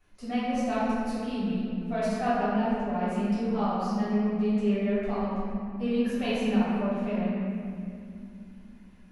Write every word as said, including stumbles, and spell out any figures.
To make the stuffed zucchini, first cut them lengthwise in two halves, then remove the interior pulp, leaving space enough for the filling.